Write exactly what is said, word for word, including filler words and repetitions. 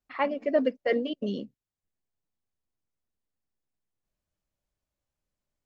حاجة كده بتسليني.